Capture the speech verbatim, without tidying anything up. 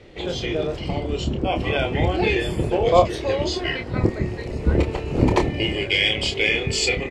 You can see the tallest oh, yeah, one in the Western Hemisphere. Hoover Dam stands seven